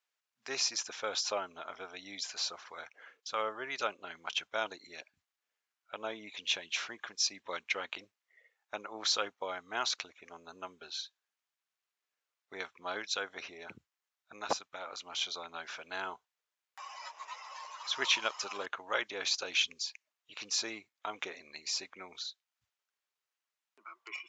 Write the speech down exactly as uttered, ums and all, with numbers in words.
this is the first time that I've ever used the software, so I really don't know much about it yet. I know you can change frequency by dragging and also by mouse clicking on the numbers. We have modes over here, and that's about as much as I know for now. Switching up to the local radio stations, you can see I'm getting these signals. Ambitious